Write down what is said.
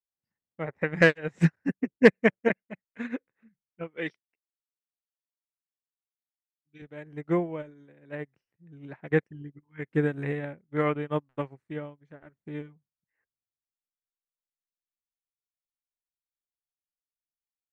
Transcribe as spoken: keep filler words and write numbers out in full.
ما تحبهاش. طب إيه بيبقى اللي جوّه ال العجل، الحاجات اللي جوّاه كده اللي هي بيقعدوا ينضّفوا فيها ومش عارف إيه.